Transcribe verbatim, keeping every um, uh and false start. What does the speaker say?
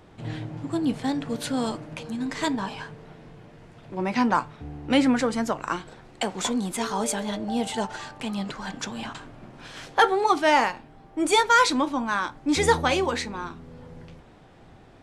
如果你翻图册，肯定能看到呀。我没看到，没什么事，我先走了啊。哎，我说你再好好想想，你也知道概念图很重要。哎，不，莫非你今天发什么疯啊？你是在怀疑我是吗？